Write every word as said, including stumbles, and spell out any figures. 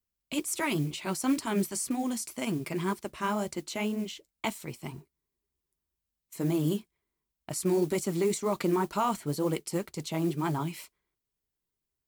It's strange how sometimes the smallest thing can have the power to change everything. For me, a small bit of loose rock in my path was all it took to change my life.